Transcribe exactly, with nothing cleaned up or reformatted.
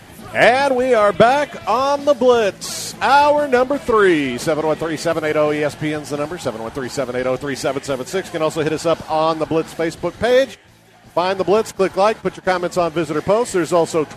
And we are back on the Blitz, hour number three. seven one three, seven eight zero, E S P N's the number, seven one three, seven eight zero, three seven seven six. You can also hit us up on the Blitz Facebook page. Find the Blitz, click like, put your comments on visitor posts. There's also